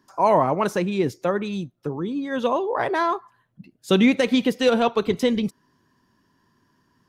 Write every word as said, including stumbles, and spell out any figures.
or I want to say he is thirty-three years old right now. So do you think he can still help a contending?